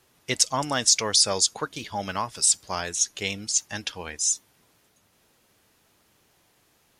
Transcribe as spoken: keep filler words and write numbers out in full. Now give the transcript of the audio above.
Its online store sells quirky home and office supplies, games, and toys.